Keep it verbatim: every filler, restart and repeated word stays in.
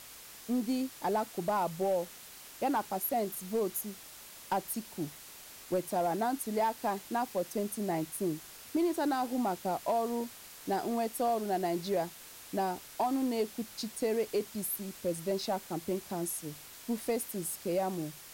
ndị Alakụba abụọ yana pasentị vootu Atiku wetara na ntuliaka n'afọ twenty nineteen. Minista na-ahụ maka ọrụ na nnweta ọrụ na Naịjirịa na ọnụ na-ekwuchitere A P C Presidential Campaign Council bụ Festus Keyamo